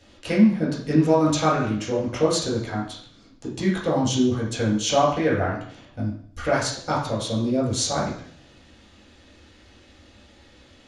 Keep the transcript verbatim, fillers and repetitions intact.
King had involuntarily drawn close to the Count. The Duc d'Anjou had turned sharply around and pressed Athos on the other side.